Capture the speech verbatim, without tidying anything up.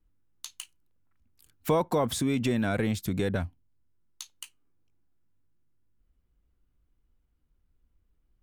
Four cups wey join arrange together.